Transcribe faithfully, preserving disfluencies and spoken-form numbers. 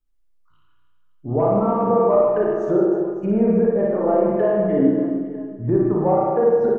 One of the vertex is at right angle. This vertex